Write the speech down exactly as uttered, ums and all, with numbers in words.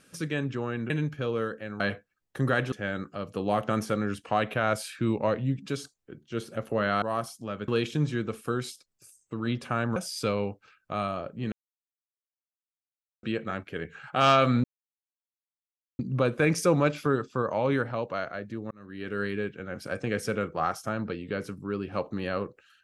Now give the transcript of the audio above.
Once again, joined Brandon Pillar and I congratulate of the Locked On Senators podcast, who are you just just F Y I, Ross Levitt. Congratulations, you're the first three-time, so uh, you know, be it. No, I'm kidding. Um, but thanks so much for for all your help. I, I do want to reiterate it, and I, I think I said it last time, but you guys have really helped me out